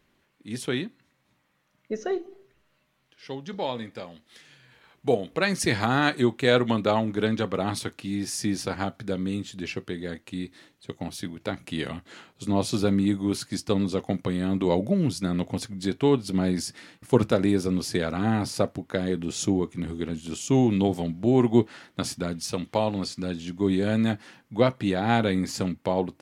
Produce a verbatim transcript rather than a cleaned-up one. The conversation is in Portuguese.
Isso aí? Isso aí. Show de bola, então. Bom, para encerrar, eu quero mandar um grande abraço aqui, Cissa, rapidamente, deixa eu pegar aqui, se eu consigo, tá aqui, ó. Os nossos amigos que estão nos acompanhando, alguns, né, não consigo dizer todos, mas Fortaleza, no Ceará, Sapucaia do Sul, aqui no Rio Grande do Sul, Novo Hamburgo, na cidade de São Paulo, na cidade de Goiânia, Guapiara, em São Paulo